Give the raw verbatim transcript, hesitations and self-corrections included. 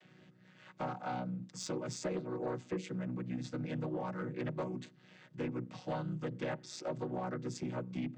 Uh, um, so a sailor or a fisherman would use them in the water in a boat. They would plumb the depths of the water to see how deep